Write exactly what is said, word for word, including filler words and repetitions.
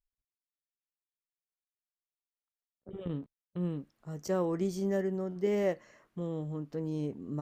うん、うん。あ、じゃあオリジナルので、もう本当に